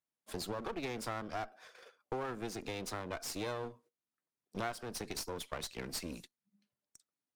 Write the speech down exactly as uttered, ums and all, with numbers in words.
as well. Go to Game Time app or visit game time dot co. Last minute tickets, lowest price guaranteed.